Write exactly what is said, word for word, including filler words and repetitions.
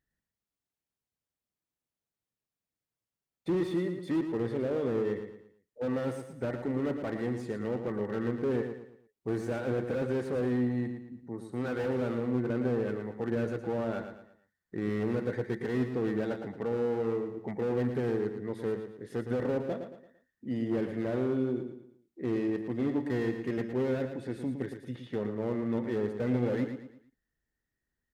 Sí, sí, sí, por ese lado de más dar como una apariencia, ¿no? Cuando realmente, pues a- detrás de eso hay pues una deuda, ¿no? Muy grande, a lo mejor ya sacó a, eh, una tarjeta de crédito y ya la compró, compró veinte no sé, sets de ropa y al final, eh, pues lo único que, que le puede dar pues es un prestigio, ¿no? No, eh, está endeudadito.